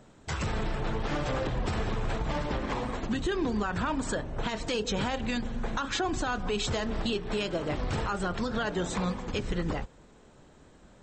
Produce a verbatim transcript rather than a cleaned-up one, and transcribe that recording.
Bütün bunlar hamısı həftə içi hər gün axşam saat beşdən yeddiyə qədər Azadlıq Radiosunun efirində.